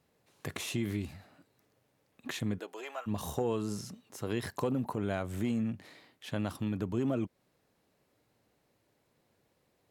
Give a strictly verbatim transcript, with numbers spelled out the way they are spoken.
תקשיבי, כשמדברים על מחוז, צריך קודם כל להבין שאנחנו מדברים על